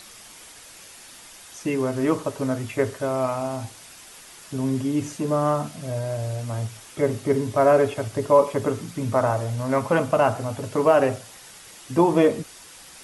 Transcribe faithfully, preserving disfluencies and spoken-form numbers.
Sì, guarda, io ho fatto una ricerca lunghissima, eh, ma per, per imparare certe cose, cioè per imparare, non le ho ancora imparate, ma per trovare dove